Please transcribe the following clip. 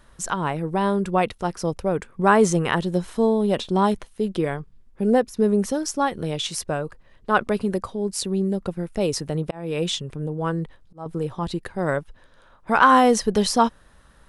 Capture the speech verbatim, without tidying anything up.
His eye, her round, white, flexile throat rising out of the full yet lithe figure, her lips moving so slightly as she spoke, not breaking the cold, serene look of her face with any variation from the one lovely, haughty curve, her eyes with their soft